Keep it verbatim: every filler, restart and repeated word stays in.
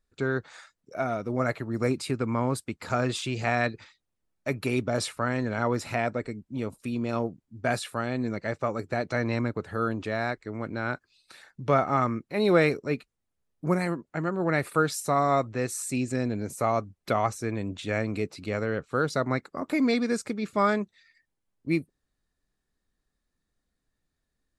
uh, the one I could relate to the most, because she had a gay best friend, and I always had like a you know female best friend, and like I felt like that dynamic with her and Jack and whatnot. But um, anyway, like when I I remember when I first saw this season and I saw Dawson and Jen get together, at first I'm like, okay, maybe this could be fun. We